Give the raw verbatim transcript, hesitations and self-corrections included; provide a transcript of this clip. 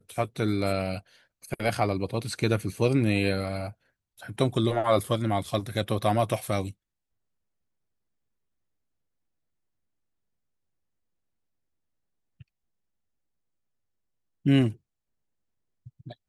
تحط الفراخ على البطاطس كده في الفرن، ي- تحطهم كلهم على الفرن مع الخلطة كده، بتبقى طعمها تحفة أوي. امم